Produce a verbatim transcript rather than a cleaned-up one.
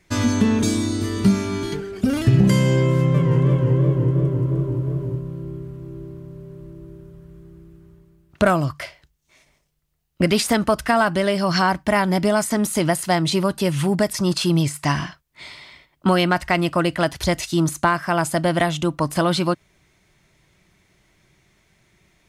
Prolog. Když jsem potkala Billyho Harpera, nebyla jsem si ve svém životě vůbec ničím jistá. Moje matka několik let předtím spáchala sebevraždu po celoživotní